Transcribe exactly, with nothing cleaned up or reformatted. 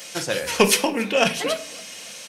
Vad säger du? Vad var det där?